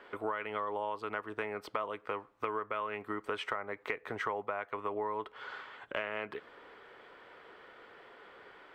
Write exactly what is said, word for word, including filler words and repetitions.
writing our laws and everything. It's about like the the rebellion group that's trying to get control back of the world. And